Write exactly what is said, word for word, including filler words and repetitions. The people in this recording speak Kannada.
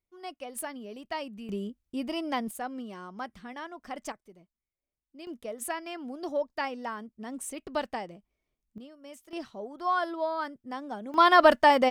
ಸುಮ್ನೆ ಕೆಲ್ಸನ್ ಎಳೀತಾ ಇದ್ದೀರಿ, ಇದ್ರಿಂದ ನನ್ ಸಮಯ ಮತ್ ಹಣನೂ ಖರ್ಚಾಗ್ತಿದೆ. ನಿಮ್ ಕೆಲ್ಸನೇ ಮುಂದ್ ಹೋಗ್ತಾ ಇಲ್ಲ ಅಂತ ನಂಗ್ ಸಿಟ್ ಬರ್ತಾ ಇದೆ. ನೀವ್ ಮೇಸ್ತ್ರಿ ಹೌದೋ ಅಲ್ವೋ ಅಂತ ನಂಗ್ ಅನುಮಾನ ಬರ್ತಾ ಇದೆ.